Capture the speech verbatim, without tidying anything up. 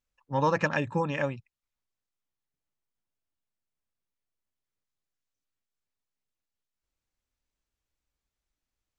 الموضوع ده كان ايقوني قوي.